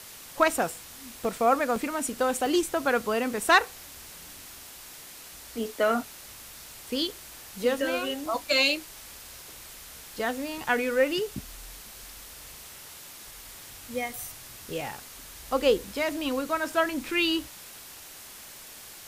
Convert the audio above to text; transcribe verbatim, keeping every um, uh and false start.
Juezas, por favor me confirman si todo está listo para poder empezar. Listo. ¿Sí? Jasmine. Ok. Jasmine, are you ready? Yes. Yeah. Okay, Jasmine, we're gonna start in three,